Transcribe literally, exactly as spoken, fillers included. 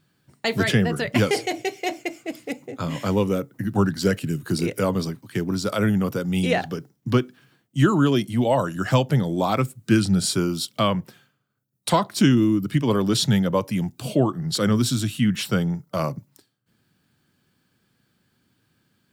I the right, chamber. That's right. Yes. uh, I love that word executive because it, yeah. I was like, okay, what is that? I don't even know what that means. Yeah. But but you're really, you are. You're helping a lot of businesses. Um, talk to the people that are listening about the importance. I know this is a huge thing. Uh,